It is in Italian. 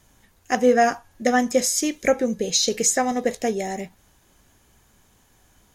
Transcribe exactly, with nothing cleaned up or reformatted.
Aveva davanti a sé proprio un pesce che stavano per tagliare.